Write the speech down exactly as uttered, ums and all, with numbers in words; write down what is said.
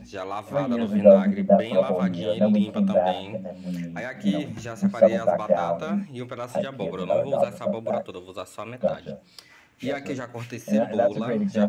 Já lavada no vinagre, bem lavadinha e limpa também. Aí aqui já separei as batatas e um pedaço de abóbora. Eu não vou usar essa abóbora toda, eu vou usar só a metade. E aqui já cortei cebola, já